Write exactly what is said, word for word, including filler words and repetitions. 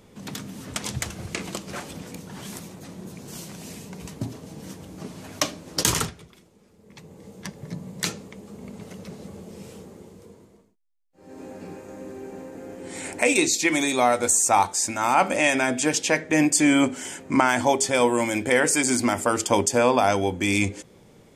Hey, it's Jimmy Lee Lara, the Sock Snob, and I've just checked into my hotel room in Paris. This is my first hotel I will be